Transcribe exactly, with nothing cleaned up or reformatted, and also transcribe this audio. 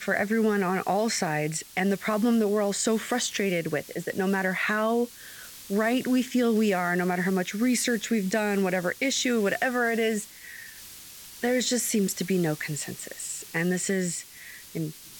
for everyone on all sides. And the problem that we're all so frustrated with is that no matter how right we feel we are, no matter how much research we've done, whatever issue, whatever it is, there just seems to be no consensus. And this is, in